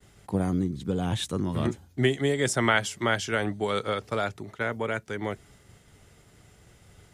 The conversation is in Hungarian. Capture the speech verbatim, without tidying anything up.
korán nincs beleástad magad. Mi, mi egészen más, más irányból uh, találtunk rá barátaimmal.